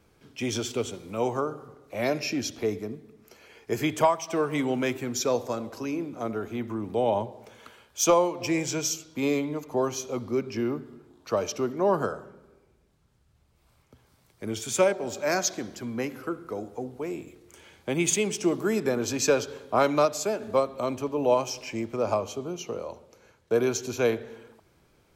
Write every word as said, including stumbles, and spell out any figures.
Jesus doesn't know her, and she's pagan. If he talks to her, he will make himself unclean under Hebrew law. So Jesus, being, of course, a good Jew, tries to ignore her. And his disciples ask him to make her go away. And he seems to agree then as he says, I am not sent but unto the lost sheep of the house of Israel. That is to say,